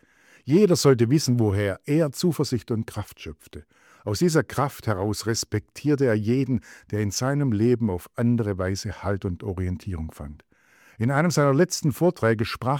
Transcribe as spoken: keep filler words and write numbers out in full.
Jeder sollte wissen, woher er Zuversicht und Kraft schöpfte. Aus dieser Kraft heraus respektierte er jeden, der in seinem Leben auf andere Weise Halt und Orientierung fand. In einem seiner letzten Vorträge sprach